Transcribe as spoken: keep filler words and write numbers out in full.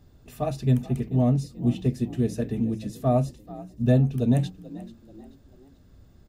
fast again, click it once, which takes it to a setting which is fast, then to the next